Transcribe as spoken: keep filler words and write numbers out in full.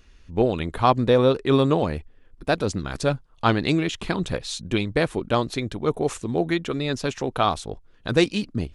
Born in Carbondale, Illinois. But that doesn't matter. I'm an English countess, doing barefoot dancing to work off the mortgage on the ancestral castle, and they eat me.